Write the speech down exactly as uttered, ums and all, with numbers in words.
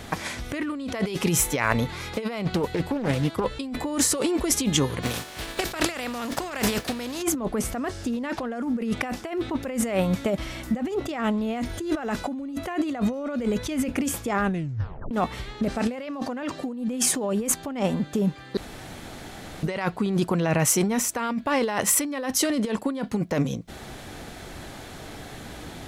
per l'unità dei cristiani, evento ecumenico in corso in questi giorni. E parleremo ancora di ecumenismo questa mattina con la rubrica Tempo Presente. Da venti anni è attiva la comunità di lavoro delle chiese cristiane. No, ne parleremo con alcuni dei suoi esponenti. Darà quindi con la rassegna stampa e la segnalazione di alcuni appuntamenti.